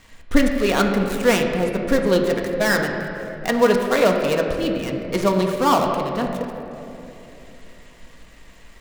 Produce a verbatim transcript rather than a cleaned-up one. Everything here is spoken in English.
Princely unconstraint has the privilege of experiment, and what is frailty in a plebeian is only frolic in a duchess.